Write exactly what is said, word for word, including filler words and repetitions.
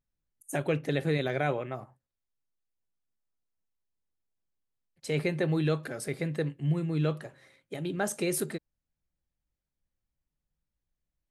Saco el teléfono y la grabo, no. Sí, hay gente muy loca, o sea, hay gente muy, muy loca. Y a mí más que eso, que